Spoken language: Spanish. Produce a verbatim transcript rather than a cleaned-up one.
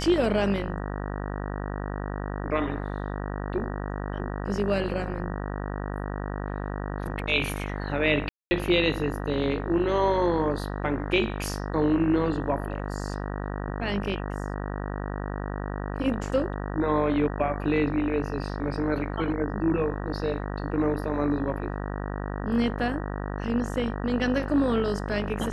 ¿Sushi o ramen? Ramen. ¿Tú? Pues igual ramen. Ok, a ver, ¿qué prefieres? Este, ¿unos pancakes o unos waffles? Pancakes. ¿Y tú? No, yo waffles mil veces. Me hace más rico, es más duro. No sé, siempre me han gustado más los waffles. Neta. Ay, no sé. Me encanta como los pancakes